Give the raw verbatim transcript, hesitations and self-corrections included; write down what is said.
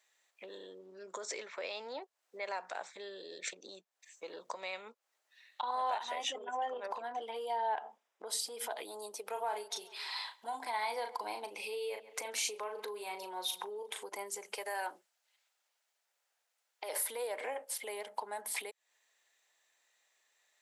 الجزء الفوقاني نلعب بقى في ال... في الايد في الكمام. اه انا عايزه اللي هو الكمام اللي هي بصي ف... يعني انتي برافو عليكي. ممكن عايزه الكمام اللي هي بتمشي برضو يعني مظبوط وتنزل كده فلير فلير كمام فلير